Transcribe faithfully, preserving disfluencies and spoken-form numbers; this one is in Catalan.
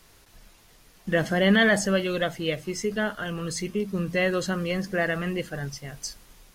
Referent a la seva geografia física, el municipi conté dos ambients clarament diferenciats.